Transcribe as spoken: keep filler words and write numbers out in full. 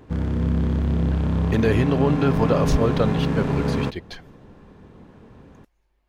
In der Hinrunde wurde Erfolg dann nicht mehr berücksichtigt.